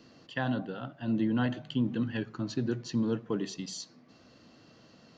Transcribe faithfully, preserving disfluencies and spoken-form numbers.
Canada and the United Kingdom have considered similar policies.